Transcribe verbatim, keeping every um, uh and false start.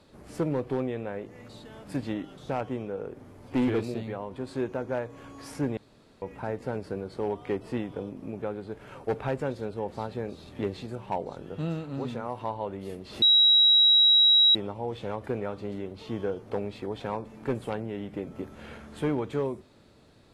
这么多年来，自己下定了第一个目标，就是大概四年我拍战神的时候，我给自己的目标就是，我拍战神的时候，我发现演戏是好玩的，嗯嗯，我想要好好的演戏。 然后我想要更了解演戏的东西，我想要更专业一点点，所以我就